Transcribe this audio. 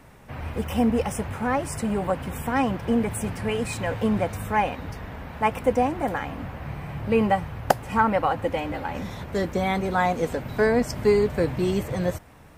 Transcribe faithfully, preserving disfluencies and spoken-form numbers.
It can be a surprise to you what you find in that situation or in that friend, like the dandelion. Linda, tell me about the dandelion. The dandelion is the first food for bees in the